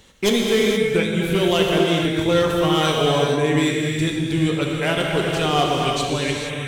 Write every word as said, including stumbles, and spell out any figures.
Anything that you feel like I need to clarify or maybe didn't do an adequate job of explaining?